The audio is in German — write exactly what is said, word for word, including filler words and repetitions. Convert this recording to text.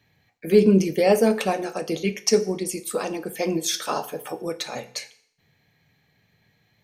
Wegen diverser kleinerer Delikte wurde sie zu einer Gefängnisstrafe verurteilt.